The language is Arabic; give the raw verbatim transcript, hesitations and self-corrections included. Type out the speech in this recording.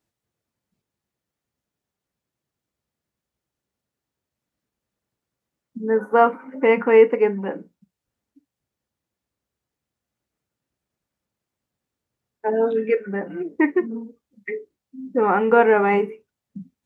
بالضبط، هي كويسة جدًا. آه جدًا. نبقى نجرّب عادي.